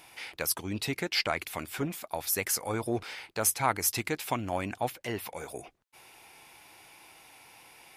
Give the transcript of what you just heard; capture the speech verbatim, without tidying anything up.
Das Grünticket steigt von fünf auf sechs Euro, das Tagesticket von neun auf elf Euro.